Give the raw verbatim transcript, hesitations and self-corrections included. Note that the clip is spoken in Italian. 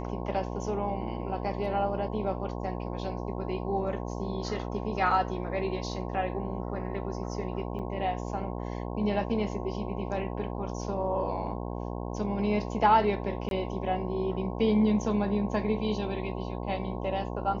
che ti resta solo la carriera lavorativa, forse anche facendo tipo dei corsi, certificati, magari riesci a entrare comunque nelle posizioni che ti interessano. Quindi alla fine se decidi di fare il percorso insomma universitario è perché ti prendi l'impegno insomma di un sacrificio, perché dici ok, mi interessa tanto